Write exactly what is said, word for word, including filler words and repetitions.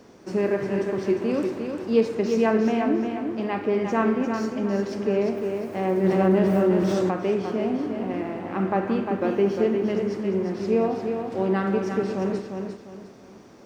ser referents positius i especialment en aquells àmbits en els que eh, les dones doncs, pateixen, eh, han patit i pateixen més discriminació o en àmbits que són